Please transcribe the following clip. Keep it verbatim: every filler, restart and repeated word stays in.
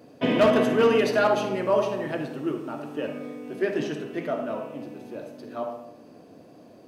note that's really establishing the emotion in your head is the root, not the fifth. The fifth is just a pickup note into the fifth to help